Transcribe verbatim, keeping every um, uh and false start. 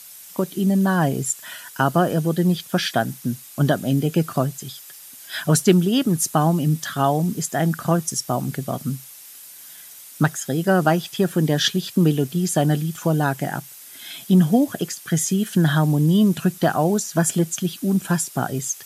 Gott ihnen nahe ist, aber er wurde nicht verstanden und am Ende gekreuzigt. Aus dem Lebensbaum im Traum ist ein Kreuzesbaum geworden. Max Reger weicht hier von der schlichten Melodie seiner Liedvorlage ab. In hochexpressiven Harmonien drückt er aus, was letztlich unfassbar ist.